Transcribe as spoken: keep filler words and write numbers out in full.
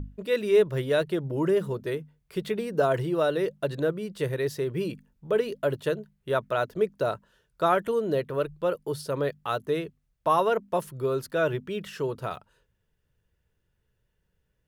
उनके लिए भैया के बूढ़े होते, खिचड़ी दाढ़ी वाले अजनबी चेहरे से भी, बड़ी अड़चन, या प्राथमिकता, कार्टून नेटवर्क पर उस समय आते, पावर पफ़ गर्ल्स का रिपीट शो था.